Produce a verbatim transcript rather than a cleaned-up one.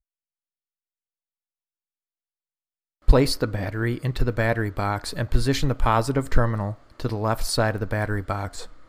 Place the battery into the battery box and position the positive terminal to the left side of the battery box.